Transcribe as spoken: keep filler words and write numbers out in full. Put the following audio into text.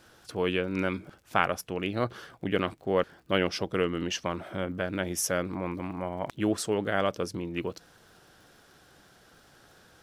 hogy nem fárasztó néha, ugyanakkor nagyon sok örömöm is van benne, hiszen mondom, a jó szolgálat az mindig ott.